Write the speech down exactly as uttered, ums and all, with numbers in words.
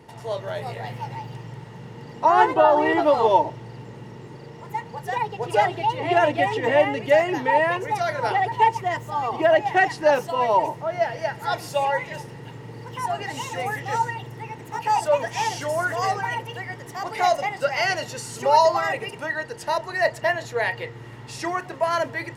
Club right Club here. Right. Club right here. Unbelievable! What's up? What's up? You gotta get your, you gotta get your head in the game, man. What are you talking about? You gotta catch that ball. You gotta catch that ball. Oh yeah, yeah. I'm sorry. Just so getting short. So short. Look how the, the end is just smaller and it gets bigger at the top. Look at that tennis racket. Short at the bottom, big at the